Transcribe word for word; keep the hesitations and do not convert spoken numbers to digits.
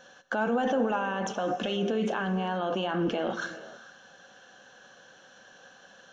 Gorwedd y wlad fel breuddwyd angel oddi amgylch.